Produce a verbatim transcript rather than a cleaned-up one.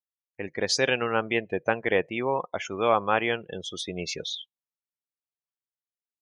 El crecer en un ambiente tan creativo ayudó a Marion en sus inicios.